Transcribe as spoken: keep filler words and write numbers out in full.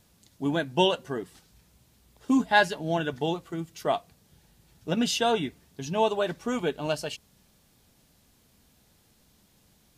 We went bulletproof. Who hasn't wanted a bulletproof truck? Let me show you. There's no other way to prove it unless I show you.